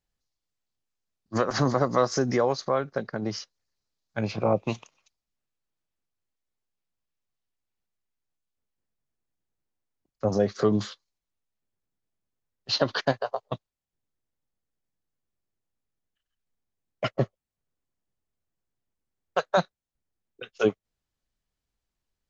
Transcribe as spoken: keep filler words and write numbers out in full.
Wa- wa- Was sind die Auswahl? Dann kann ich, kann ich raten. Dann sage ich fünf. Ich habe keine Ahnung.